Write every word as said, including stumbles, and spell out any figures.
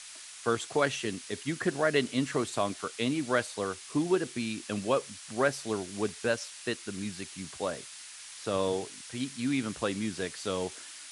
First question, if you could write an intro song for any wrestler, who would it be and what wrestler would best fit the music you play? So, Pete, you even play music. So